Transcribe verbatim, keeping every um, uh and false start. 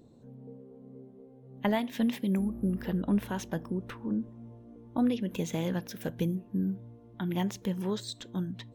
Allein fünf Minuten können unfassbar gut tun, um dich mit dir selber zu verbinden und ganz bewusst und